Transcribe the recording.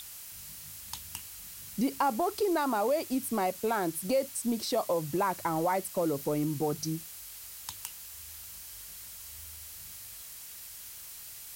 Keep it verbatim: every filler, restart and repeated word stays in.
the aboki nama wey eat my plant get mixture of black and white colour for im body.